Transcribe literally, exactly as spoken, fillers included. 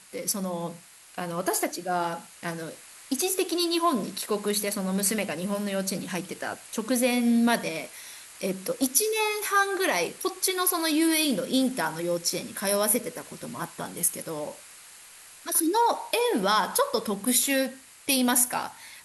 でそのあの私たちがあの一時的に日本に帰国して、その娘が日本の幼稚園に入ってた直前まで、えっと、いちねんはんぐらいこっちのその ユーエーイー のインターの幼稚園に通わせてたこともあったんですけど、まあ、その園はちょっと特殊って言いますか、